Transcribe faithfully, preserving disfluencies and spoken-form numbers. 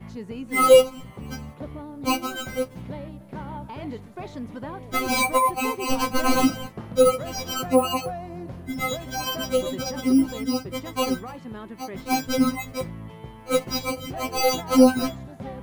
is easy. Clip on, play car, and it freshens without fees. It's adjustable beds for just the right amount of freshness.